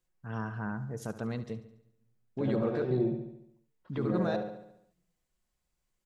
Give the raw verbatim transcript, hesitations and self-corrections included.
Ajá, exactamente. Uy, yo creo que, Uh, yo creo que me, no.